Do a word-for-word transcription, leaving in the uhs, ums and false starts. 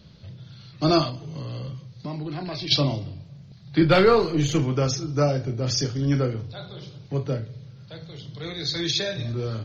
Mana ben bugün hammasini ishdan oldim. Ты довел Юсупу до, до, до всех или не довел? Так точно. Вот так. Так точно. Провели совещание. Да.